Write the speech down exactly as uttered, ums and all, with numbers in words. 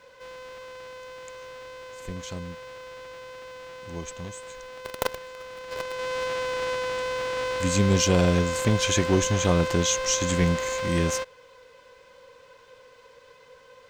Zwiększam głośność. Widzimy, że zwiększa się głośność, ale też przydźwięk jest